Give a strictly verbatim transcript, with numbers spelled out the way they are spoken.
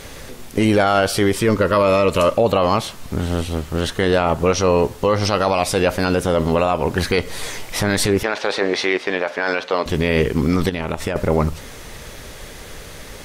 Y la exhibición que acaba de dar otra, otra más. Pues es que ya por eso por eso se acaba la serie a final de esta temporada, porque es que son exhibiciones tras exhibiciones y al final esto no tiene, no tiene gracia, pero bueno.